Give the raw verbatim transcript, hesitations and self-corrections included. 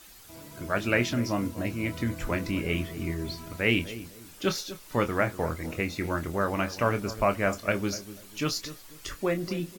Congratulations on making it to twenty-eight years of age. Just for the record, in case you weren't aware, when I started this podcast, I was just twenty